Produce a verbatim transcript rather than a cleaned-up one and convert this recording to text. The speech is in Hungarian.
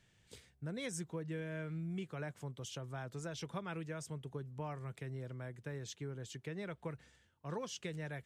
Na nézzük, hogy uh, mik a legfontosabb változások. Ha már ugye azt mondtuk, hogy barna kenyér meg teljes kiörésű kenyér, akkor a rostkenyerek